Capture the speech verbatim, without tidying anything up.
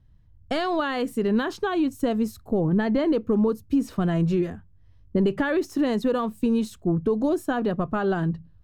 N Y S C, the National Youth Service Corps, na then they promote peace for Nigeria. Then they carry students who don't finish school to go serve their papa land